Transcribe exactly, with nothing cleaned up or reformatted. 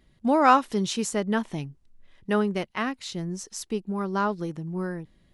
More often she said nothing, knowing that actions speak more loudly than words.